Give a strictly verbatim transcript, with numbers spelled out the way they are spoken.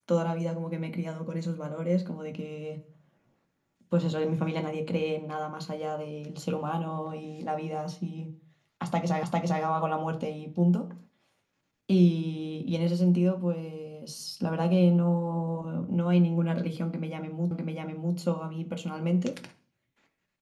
toda la vida como que me he criado con esos valores, como de que, pues eso, en mi familia nadie cree en nada más allá del ser humano y la vida así, hasta que se, hasta que se acaba con la muerte y punto. Y, y en ese sentido, pues la verdad que no, no hay ninguna religión que me llame mucho, que me llame mucho a mí personalmente.